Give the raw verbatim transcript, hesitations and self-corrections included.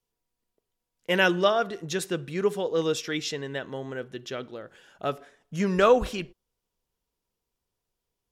And I loved just the beautiful illustration in that moment of the juggler of, you know, he'd